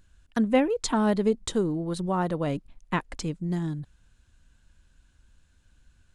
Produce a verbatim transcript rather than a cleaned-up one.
And very tired of it too was wide-awake, active Nan.